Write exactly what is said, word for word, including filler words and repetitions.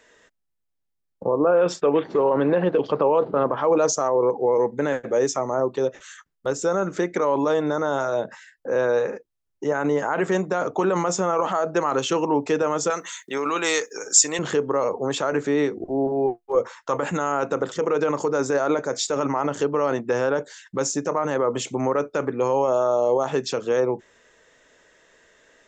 والله يا اسطى بص، هو من ناحيه الخطوات فانا بحاول اسعى ور- وربنا يبقى يسعى معايا وكده. بس انا الفكره والله ان انا آه، يعني عارف انت، كل ما مثلا اروح اقدم على شغل وكده مثلا يقولوا لي سنين خبره ومش عارف ايه و... طب احنا، طب الخبره دي هناخدها ازاي؟ قال لك هتشتغل معانا خبره هنديها لك، بس طبعا هيبقى مش بمرتب اللي هو واحد شغال.